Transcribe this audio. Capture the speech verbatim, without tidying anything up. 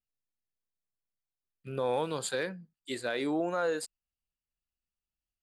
No, no sé. Quizá hay una de esas.